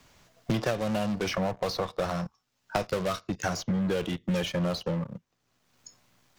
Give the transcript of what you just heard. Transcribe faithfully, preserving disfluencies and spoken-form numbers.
می توانند به شما پاسخ دهند حتی وقتی تصمیم دارید ناشناس بمانید.